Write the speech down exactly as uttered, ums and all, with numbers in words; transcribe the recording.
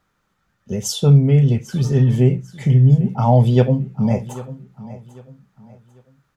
Les sommets les plus élevés culminent à environ mètres.